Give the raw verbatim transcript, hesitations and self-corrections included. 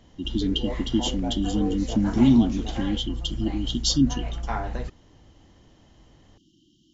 His interpretations is ranging from dreaming the creative to outright eccentric.